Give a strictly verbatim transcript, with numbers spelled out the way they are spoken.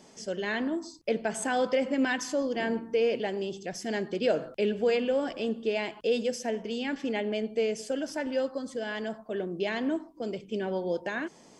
venezolanos el pasado tres de marzo durante la administración anterior. El vuelo en que ellos saldrían finalmente solo salió con ciudadanos colombianos con destino a Bogotá.